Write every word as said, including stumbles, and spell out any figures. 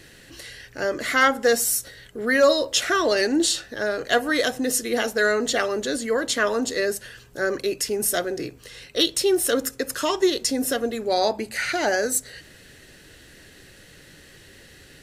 um, have this real challenge. Uh, every ethnicity has their own challenges. Your challenge is um, eighteen seventy. eighteen, so it's, it's called the eighteen seventy wall because